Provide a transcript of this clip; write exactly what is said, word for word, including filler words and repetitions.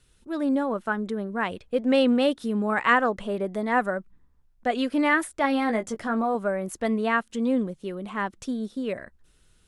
really know if I'm doing right. It may make you more addlepated than ever, but you can ask Diana to come over and spend the afternoon with you and have tea here.